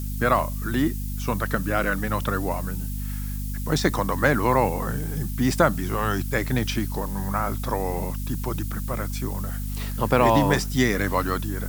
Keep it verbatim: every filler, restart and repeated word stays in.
però lì sono da cambiare almeno tre uomini. E poi secondo me loro in pista hanno bisogno di tecnici con un altro tipo di preparazione, no, però... e di mestiere, voglio dire.